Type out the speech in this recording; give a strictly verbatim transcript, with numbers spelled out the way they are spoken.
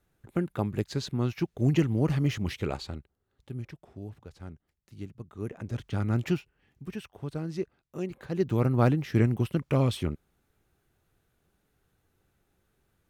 Apartment complexes منٛز چھ كوٗنجل موڑ ہمیشہٕ مشکل آسان، تہٕ مےٚ چھ خوف گژھان ز ییٚلہ بہٕ گٲڑۍ اندر ژانان چھس بہٕ چھس کھوژان ز أنۍ کھلہِ دورن والین شرین گوٚژھ نہٕ ٹاس یُن۔